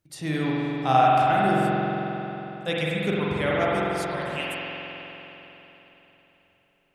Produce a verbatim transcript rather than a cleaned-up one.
to uh, kind of, like if you could repair weapons or enhance